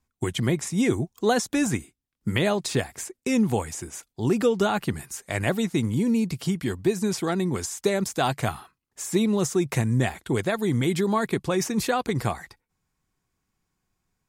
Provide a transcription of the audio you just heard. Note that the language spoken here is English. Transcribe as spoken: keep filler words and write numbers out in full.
which makes you less busy. Mail checks, invoices, legal documents, and everything you need to keep your business running with Stamps dot com. Seamlessly connect with every major marketplace and shopping cart.